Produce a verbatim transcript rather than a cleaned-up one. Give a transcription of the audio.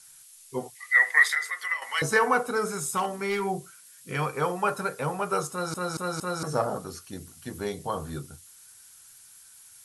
É um processo natural, mas é uma transição meio... É, é, uma, é uma das transições transições que, que vem com a vida.